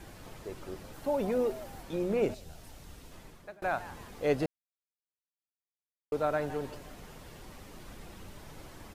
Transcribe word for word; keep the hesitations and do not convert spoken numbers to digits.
ていくというイメージなんです。だから、えー、実際ボーダーライン上に